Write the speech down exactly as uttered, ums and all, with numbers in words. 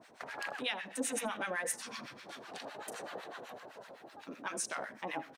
Yeah, this is not memorized. I'm a star, I know.